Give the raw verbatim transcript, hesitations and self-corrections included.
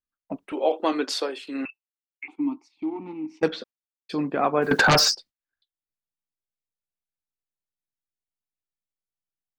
ob du auch mal mit solchen Affirmationen, Selbstaffirmationen gearbeitet hast?